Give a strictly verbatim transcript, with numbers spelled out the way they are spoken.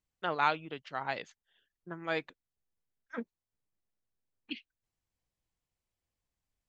allow you to drive. And I'm like,